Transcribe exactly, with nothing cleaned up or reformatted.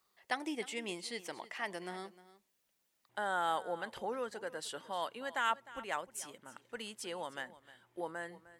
当地的居民是怎么看的呢？呃，我们投入这个的时候，因为大家不了解嘛，不理解我们，我们